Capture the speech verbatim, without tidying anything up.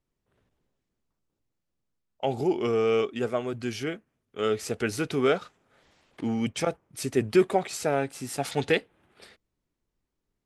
En gros, euh, il y avait un mode de jeu euh, qui s'appelle The Tower, où tu vois, c'était deux camps qui s'a- qui s'affrontaient.